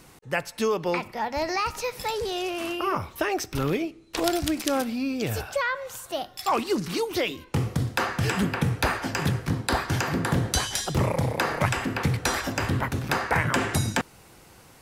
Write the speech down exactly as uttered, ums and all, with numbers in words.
That's doable. I've got a letter for you. Oh, thanks, Bluey. What have we got here? It's a drumstick. Oh, you beauty!